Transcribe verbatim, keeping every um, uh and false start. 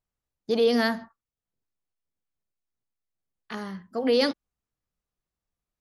Dây điện hả? À, cột điện.